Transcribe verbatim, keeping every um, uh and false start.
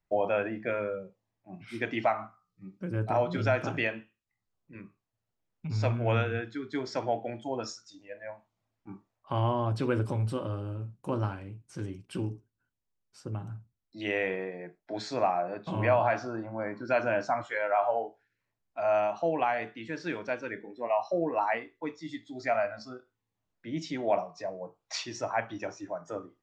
活的一个嗯一个地方，嗯，对对对，然后就在这边，嗯，生活的就就生活工作了十几年了，嗯，哦，就为了工作而过来这里住，是吗？也不是啦，主要还哦是因为就在这里上学，然后呃后来的确是有在这里工作，然后后来会继续住下来呢，是比起我老家，我其实还比较喜欢这里。